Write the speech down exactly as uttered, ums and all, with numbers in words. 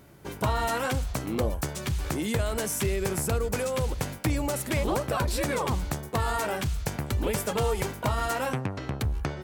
Пара, но я на север за рублем, ты в Москве, вот так живем. Пара, мы с тобою пара.